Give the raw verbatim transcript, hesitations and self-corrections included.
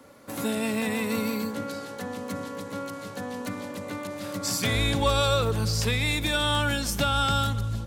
things. See what a Savior has done.